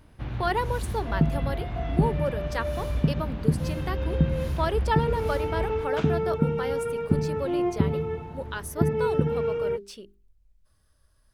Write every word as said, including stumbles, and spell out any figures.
ପରାମର୍ଶ ମାଧ୍ୟମରେ ମୁଁ ମୋର ଚାପ ଏବଂ ଦୁଶ୍ଚିନ୍ତାକୁ ପରିଚାଳନା କରିବାର ଫଳପ୍ରଦ ଉପାୟ ଶିଖୁଛି ବୋଲି ଜାଣି ମୁଁ ଆଶ୍ୱସ୍ତ ଅନୁଭବ କରୁଛି।